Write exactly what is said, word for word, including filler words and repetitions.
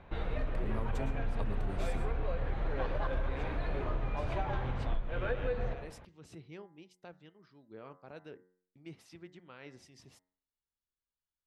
Penaltı Parece que você realmente está vendo o jogo. É uma parada imersiva demais, assim, você